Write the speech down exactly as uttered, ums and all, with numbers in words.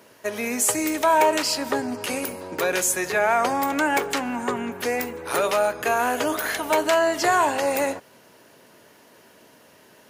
पहली सी बारिश बनके बरस जाओ ना तुम हम पे, हवा का रुख बदल जाए।